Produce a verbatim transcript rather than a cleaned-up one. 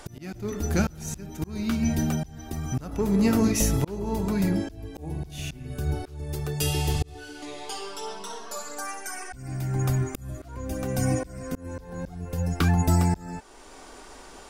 Я торкався твоїх, наповнялись вологою очі.